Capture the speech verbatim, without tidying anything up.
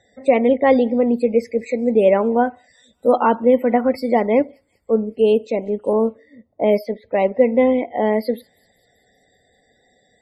Channel का link मैं नीचे डिस्क्रिप्शन में दे रहा हूँ, तो आपने फटाफट से जाना है, उनके चैनल को सब्सक्राइब करना है।